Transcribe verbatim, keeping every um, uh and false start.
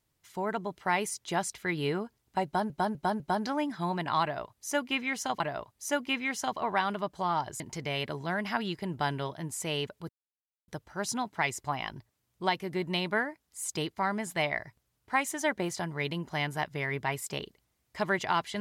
Affordable price just for you by bun- bun- bun- bundling home and auto. So give yourself auto. So give yourself a round of applause today to learn how you can bundle and save with the personal price plan. Like a good neighbor, State Farm is there. Prices are based on rating plans that vary by state. Coverage options